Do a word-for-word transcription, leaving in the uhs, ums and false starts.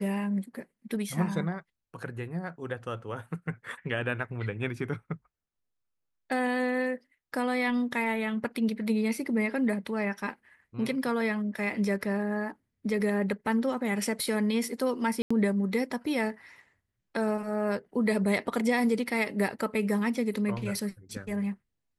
magang juga itu bisa. Emang sana pekerjanya udah tua-tua, nggak ada anak mudanya di situ. Eh, kalau yang kayak yang petinggi-petingginya sih kebanyakan udah tua ya Kak. Mungkin Hmm. kalau yang kayak jaga jaga depan tuh apa ya resepsionis itu masih muda-muda tapi ya eh, udah banyak pekerjaan jadi kayak nggak kepegang aja gitu Oh, media nggak kerja. sosialnya.